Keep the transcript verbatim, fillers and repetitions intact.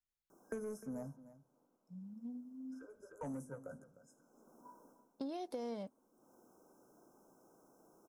それですね。うん、それ結構面白かったです。家で